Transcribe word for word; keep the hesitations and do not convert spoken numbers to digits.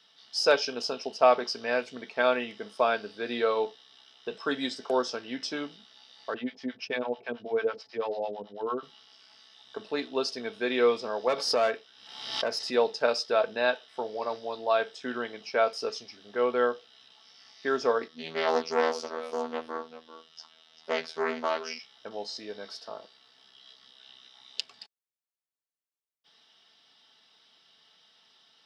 session, Essential Topics in Management Accounting, you can find the video that previews the course on YouTube. Our YouTube channel, Ken Boyd S T L, all one word. Complete listing of videos on our website, S T L test dot net. For one-on-one live tutoring and chat sessions, you can go there. Here's our email address and our phone number. Thanks very much, and we'll see you next time.